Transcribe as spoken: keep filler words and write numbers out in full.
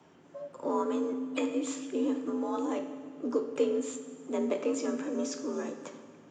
Oh, I mean, at least you have more like good things than bad things in your primary school, right?